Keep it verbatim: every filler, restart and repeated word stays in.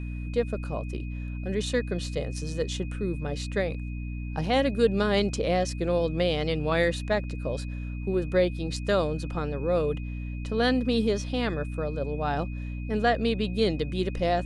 difficulty under circumstances that should prove my strength. I had a good mind to ask an old man in wire spectacles, who was breaking stones upon the road, to lend me his hammer for a little while, and let me begin to beat a path